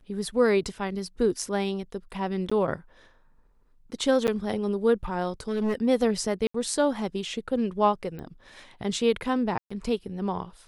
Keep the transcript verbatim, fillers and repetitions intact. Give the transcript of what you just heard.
He was worried to find his boots laying at the cabin door. The children playing on the woodpile told him that Mither said they were so heavy she couldn't walk in them, and she had come back and taken them off.